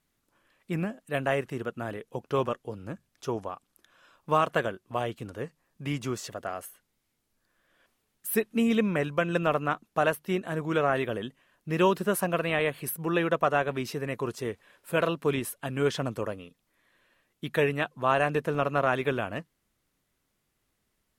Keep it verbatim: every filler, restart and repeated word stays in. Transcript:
ഇന്ന് രണ്ടായിരത്തി ഇരുപത്തിനാല് ഒക്ടോബർ ഒന്ന് ചൊവ്വ. വാർത്തകൾ വായിക്കുന്നത് ദിജു ശിവദാസ്. സിഡ്നിയിലും മെൽബണിലും നടന്ന പലസ്തീൻ അനുകൂല റാലികളിൽ നിരോധിത സംഘടനയായ ഹിസ്ബുള്ളയുടെ പതാക വീശിയതിനെക്കുറിച്ച് ഫെഡറൽ പോലീസ് അന്വേഷണം തുടങ്ങി. ഇക്കഴിഞ്ഞ വാരാന്ത്യത്തിൽ നടന്ന റാലികളിലാണ്